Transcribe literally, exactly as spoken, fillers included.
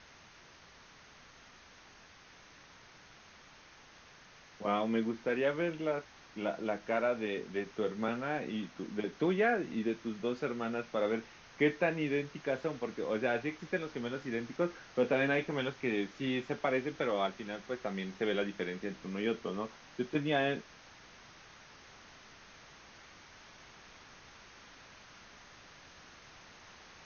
Wow, me gustaría ver las- la, la cara de, de tu hermana y tu- de tuya y de tus dos hermanas para ver qué tan idénticas son, porque, o sea, sí existen los gemelos idénticos, pero también hay gemelos que sí se parecen, pero al final pues también se ve la diferencia entre uno y otro, ¿no? Yo tenía,